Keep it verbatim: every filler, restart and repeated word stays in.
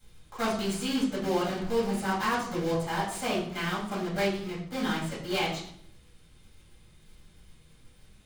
Crosby seized the board and pulled herself out of the water, safe now from the breaking of thin ice at the edge.